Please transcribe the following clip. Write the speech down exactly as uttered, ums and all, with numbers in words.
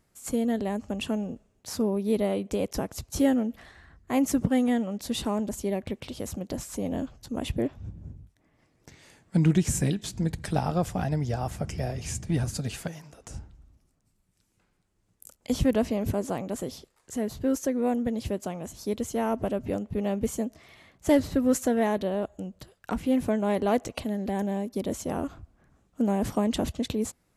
Szene lernt man schon so jede Idee zu akzeptieren und einzubringen und zu schauen, dass jeder glücklich ist mit der Szene zum Beispiel. Wenn du dich selbst mit Clara vor einem Jahr vergleichst, wie hast du dich verändert? Ich würde auf jeden Fall sagen, dass ich selbstbewusster geworden bin. Ich würde sagen, dass ich jedes Jahr bei der Beyond Bühne ein bisschen selbstbewusster werde und auf jeden Fall neue Leute kennenlerne jedes Jahr und neue Freundschaften schließe.